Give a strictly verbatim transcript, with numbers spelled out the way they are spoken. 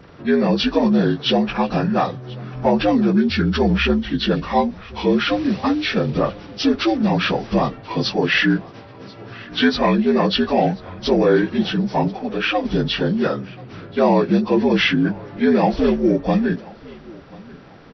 医疗机构内交叉感染，保障人民群众身体健康和生命安全的最重要手段和措施。基层医疗机构作为疫情防控的上点前沿，要严格落实医疗废物管理